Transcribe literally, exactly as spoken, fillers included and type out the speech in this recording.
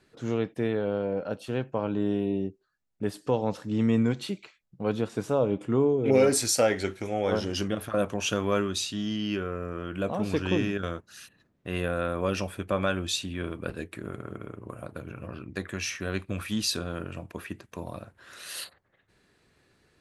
Toujours été euh, attiré par les, les sports entre guillemets nautiques, on va dire, c'est ça, avec l'eau. euh, Ouais, c'est ça, exactement. Ouais, ouais. j'ai- j'aime bien faire la planche à voile aussi, euh, de la Ah, c'est cool. plongée. euh, et euh, ouais, j'en fais pas mal aussi. Euh, bah, dès que, voilà, dès que dès que je suis avec mon fils, euh, j'en profite pour, euh,